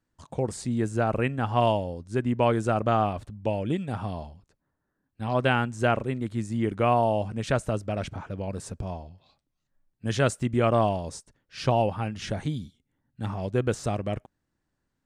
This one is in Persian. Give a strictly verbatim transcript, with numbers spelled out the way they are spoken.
کرسی زرین نهاد، ز دیبای زربفت بالین نهاد. نهادند زرین یکی زیرگاه، نشست از برش پهلوان سپاه. نشستی بیاراست شاهنشهی، نهاده به سر بر